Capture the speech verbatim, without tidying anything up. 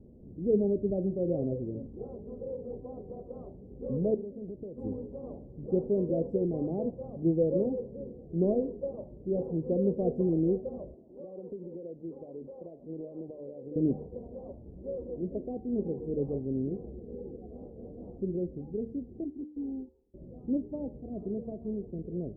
Ei, mă motivează întotdeauna, sigur. Mă interesăm cu toții. Începând la cei mai mari, guvernul, noi îi ascultăm, nu facem nimic, doar un pic de gălăgii care practic nu valorează nimic. Din păcate nu cred că se rezolvă nimic. Sunt greșiți. Greșiți pentru că nu fac, frate, nu fac nimic pentru noi.